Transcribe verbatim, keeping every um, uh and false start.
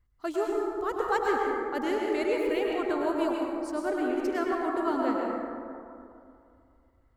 ஐயோ, பாத்து பாத்து, அது பெரிய ஃப்ரேம் போட்ட ஓவியம். சுவர்ல இடிச்சிடாம கொண்டு வாங்க.